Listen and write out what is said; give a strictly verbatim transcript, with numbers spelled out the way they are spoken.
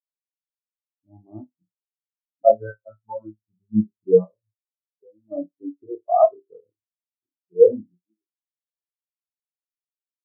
Uhum. Mas essa forma industrial tem uma tem que ter fábrica grande.